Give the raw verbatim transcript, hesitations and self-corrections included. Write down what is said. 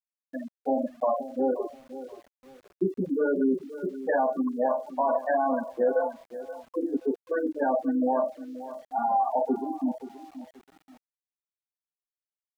and formed by the world. Wittenberg is six thousand watts high power and together, which is a three thousand watt uh, opposition.